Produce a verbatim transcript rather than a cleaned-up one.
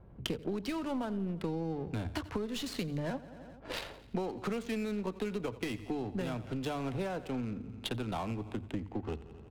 이렇게 오디오로만도 네. 딱 보여주실 수 있나요? 뭐 그럴 수 있는 것들도 몇 개 있고 네. 그냥 분장을 해야 좀 제대로 나오는 것들도 있고 그렇,